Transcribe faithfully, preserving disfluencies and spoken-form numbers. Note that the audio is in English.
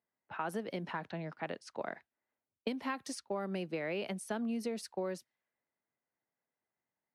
positive impact on your credit score. Impact to score may vary, and some users' scores